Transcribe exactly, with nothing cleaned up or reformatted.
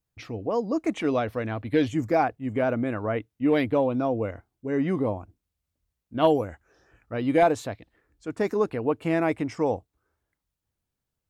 control. Well, look at your life right now, because you've got, you've got a minute, right? You ain't going nowhere. Where are you going? Nowhere, right? You got a second. So take a look at what can I control?